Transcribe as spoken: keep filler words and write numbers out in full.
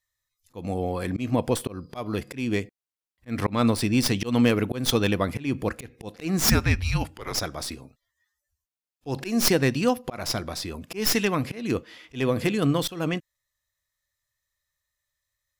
Como el mismo apóstol Pablo escribe en Romanos y dice, yo no me avergüenzo del Evangelio porque es potencia de Dios para salvación. Potencia de Dios para salvación. ¿Qué es el Evangelio? El Evangelio no solamente